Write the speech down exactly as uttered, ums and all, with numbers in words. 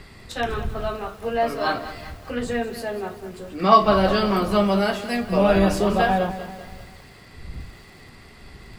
شرمم خدا مقبول است و کل جای بسیار مقبول جور. ما و پدر جان منظم باده نشدیم. ما یسوع بخیرم.